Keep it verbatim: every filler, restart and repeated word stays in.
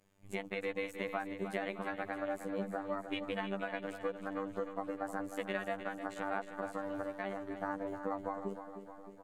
Dirjen P B B Stefani Dujari mengatakan pada Senin bahwa pimpinan lembaga tersebut menuntut pembebasan segera dan tanpa syarat personil mereka yang ditahan oleh kelompok